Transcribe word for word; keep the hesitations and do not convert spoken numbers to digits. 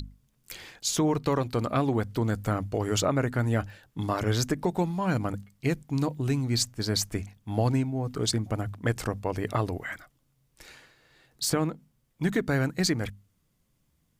Suur-Toronton alue tunnetaan Pohjois-Amerikan ja mahdollisesti koko maailman etnolingvistisesti monimuotoisimpana metropolialueena. Se on nykypäivän esimerkki